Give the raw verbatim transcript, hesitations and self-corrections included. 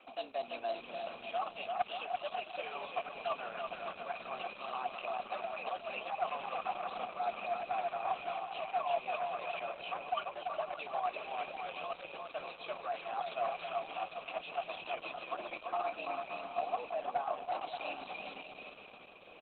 And Benjamin, Jonathan, listening to another wrestling podcast. Check out all the wrestling podcasts dot com. Check out all the other great shows. There's plenty on the show right now, so I'm catching up to you. We're going to be talking a little bit about N X T